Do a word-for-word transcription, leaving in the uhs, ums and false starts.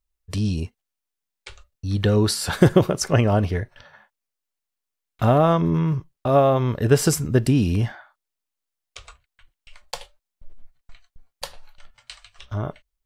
D. Eidos. What's going on here? Um, um, this isn't the D. Uh,